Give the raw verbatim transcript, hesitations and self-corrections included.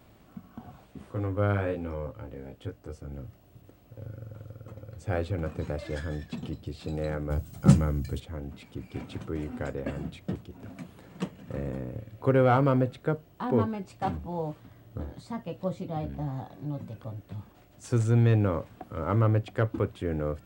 この場合のあれはちょっとその最初の手出し半チキキシネアマアマンプシ半チキキチプイカレ半チキキと、えー、これはアマメチカッポアマメチカッポ酒こしらえたのってコントスズメのアマメチカッポ中の